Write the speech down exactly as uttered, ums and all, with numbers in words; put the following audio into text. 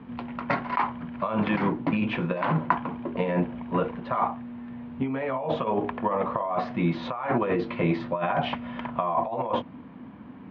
undo each of them and lift the top. You may also run across the sideways case latch, uh, almost